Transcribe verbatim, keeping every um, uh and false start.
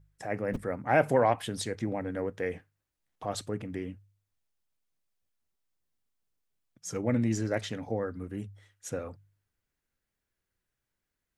tagline from. I have four options here if you want to know what they possibly can be. So one of these is actually a horror movie. So